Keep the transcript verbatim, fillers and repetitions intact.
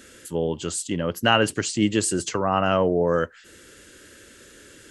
Just, you know, it's not as prestigious as Toronto or